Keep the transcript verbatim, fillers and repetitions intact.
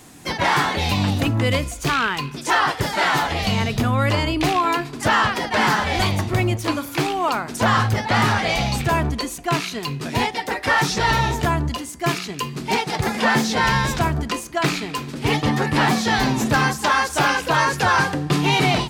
About it. I think that it's time to talk about it. Can't ignore it anymore. Talk about it. Let's bring it to the floor. Talk about it. Start the discussion. Hit the percussion. Start the discussion. Hit the percussion. Start the discussion. Hit the percussion. Start, start, start, start, start. Hit it.